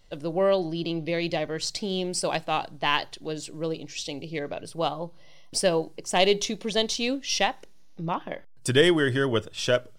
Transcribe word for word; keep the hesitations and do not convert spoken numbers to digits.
of the world, leading very diverse teams. So I thought that was really interesting to hear about as well. So excited to present to you Shep Maher. Today we're here with Shep